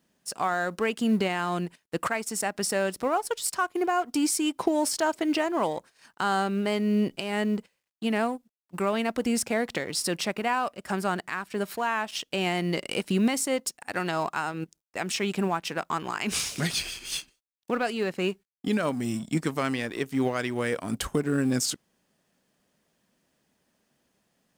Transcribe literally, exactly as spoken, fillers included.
are breaking down the Crisis episodes, but we're also just talking about D C cool stuff in general. Um, and, and, you know, growing up with these characters. So check it out. It comes on after The Flash. And if you miss it, I don't know. Um, I'm sure you can watch it online. What about you, Iffy? You know me. You can find me at Iffy Wadiway on Twitter and Instagram.